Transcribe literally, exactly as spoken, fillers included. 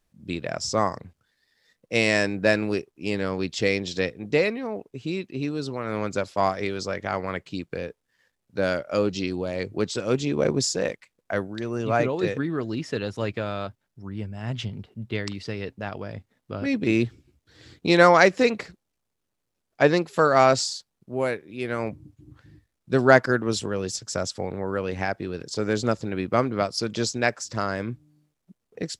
beat ass song. And then we, you know, we changed it. And Daniel, he he was one of the ones that fought. He was like, I want to keep it the O G way, which the O G way was sick. I really liked it. You could always re-release it as like a reimagined, dare you say it that way. But maybe, you know, I think, I think for us, what, you know, the record was really successful and we're really happy with it. So there's nothing to be bummed about. So just next time, ex-